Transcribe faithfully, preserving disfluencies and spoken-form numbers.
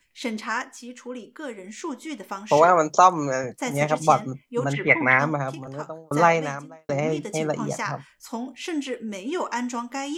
审查及处理个人数据的方式。在此之前，有指控TikTok在未经同意的情况下，从甚至没有安装该页